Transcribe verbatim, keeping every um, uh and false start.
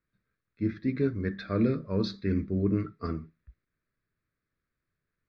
Giftige Metalle aus dem Boden an.